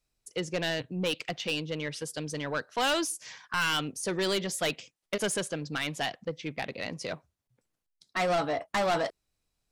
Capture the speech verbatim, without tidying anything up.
is going to make a change in your systems and your workflows. Um, so really just like, it's a systems mindset that you've got to get into. I love it. I love it.